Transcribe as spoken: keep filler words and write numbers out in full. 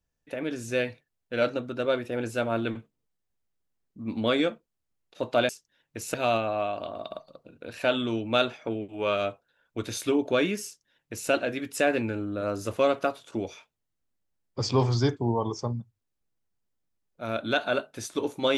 بيتعمل ازاي؟ الارنب ده بقى بيتعمل ازاي يا معلم؟ ميه، تحط عليها السلقة، خل وملح و... وتسلقه كويس. السلقة دي بتساعد إن الزفارة بتاعته تروح. اسلقه في زيت ولا سمنه؟ آه لا لا، تسلقه في مية